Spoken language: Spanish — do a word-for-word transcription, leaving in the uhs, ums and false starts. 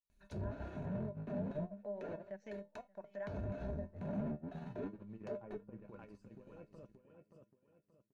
o se hace por tramo. Mira, hay precuelas.